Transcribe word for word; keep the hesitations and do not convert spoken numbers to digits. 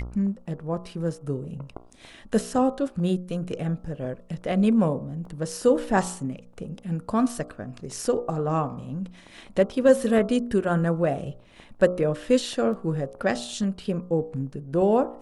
at what he was doing. The thought of meeting the emperor at any moment was so fascinating and consequently so alarming that he was ready to run away, but the official who had questioned him opened the door